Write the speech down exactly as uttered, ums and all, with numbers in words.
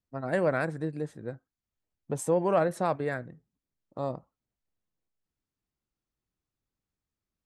ما انا ايوه انا عارف ديد ليفت ده، بس هو بيقولوا عليه صعب يعني. اه.